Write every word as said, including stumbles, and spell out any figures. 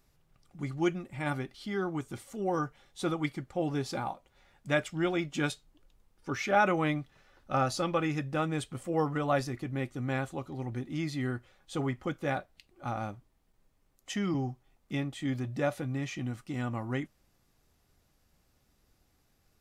we wouldn't have it here with the four so that we could pull this out. That's really just foreshadowing. Uh, somebody had done this before, realized they could make the math look a little bit easier, so we put that uh, two into the definition of gamma right.